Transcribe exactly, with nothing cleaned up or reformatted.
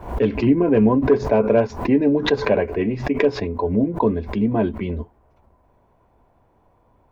El clima de Montes Tatras tiene muchas características en común con el clima alpino.